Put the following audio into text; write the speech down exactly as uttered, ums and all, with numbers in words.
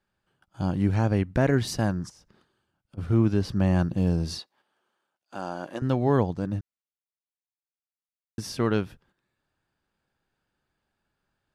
uh, you have a better sense of who this man is uh, in the world, and his sort of